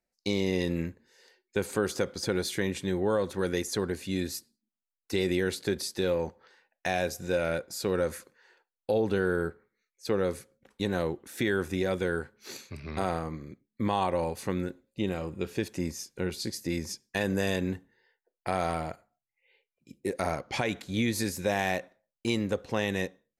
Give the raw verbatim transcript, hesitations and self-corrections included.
in the first episode of Strange New Worlds, where they sort of used Day the Earth Stood Still as the sort of older sort of, you know, fear of the other mm-hmm. um, model from the, you know, the fifties or sixties. And then uh, uh, Pike uses that in The Planet